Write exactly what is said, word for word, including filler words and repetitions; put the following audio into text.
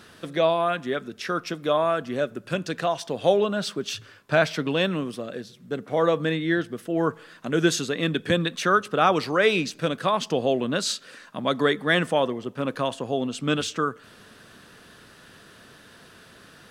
of God, you have the Church of God, you have the Pentecostal holiness, which Pastor Glenn was uh, has been a part of many years before. I know this is an independent church, but I was raised Pentecostal holiness. Uh, my great-grandfather was a Pentecostal holiness minister.